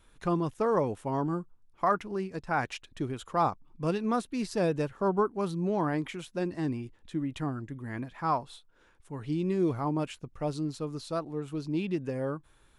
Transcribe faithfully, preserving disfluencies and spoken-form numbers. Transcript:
come a thorough farmer, heartily attached to his crop. But it must be said that Herbert was more anxious than any to return to Granite House, for he knew how much the presence of the settlers was needed there.